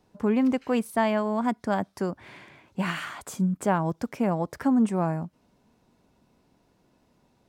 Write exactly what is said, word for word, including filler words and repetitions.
볼륨 듣고 있어요. 하트 하트. 야, 진짜 어떡해요. 어떡하면 좋아요.